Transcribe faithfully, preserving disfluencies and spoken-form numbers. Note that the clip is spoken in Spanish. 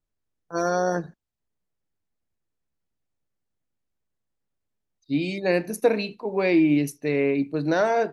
Ah, sí, la neta está rico, güey. y, Este, y pues nada,